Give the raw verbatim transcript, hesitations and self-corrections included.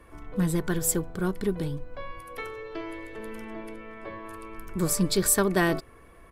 mas é para o seu próprio bem. Vou sentir saudade